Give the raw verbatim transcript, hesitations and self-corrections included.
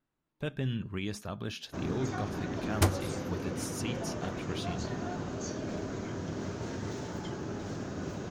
Pepin re-established the old Gothic county with its seat at Ruscino.